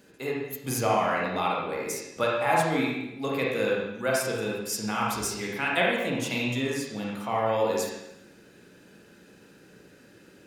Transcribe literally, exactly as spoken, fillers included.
it's bizarre in a lot of ways. But as we look at the rest of the synopsis here, kind of everything changes when Carl is